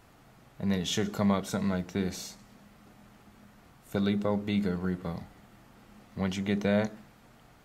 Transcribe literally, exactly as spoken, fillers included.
and then it should come up something like this, Filippo Biga repo. Once you get that,